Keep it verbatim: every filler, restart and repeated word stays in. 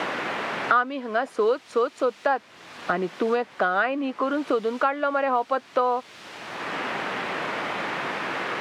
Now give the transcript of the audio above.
आमी हांगा सोद सोद सोदतात आनी तुवें कांय न्ही करून सोदून काडलो मरे हो पत्तो.